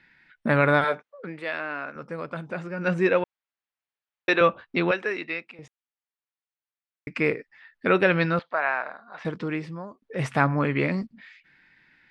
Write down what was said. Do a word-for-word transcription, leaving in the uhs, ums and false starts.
La verdad, ya no tengo tantas ganas de ir a Gua pero igual te diré que s que creo que al menos para hacer turismo está muy bien.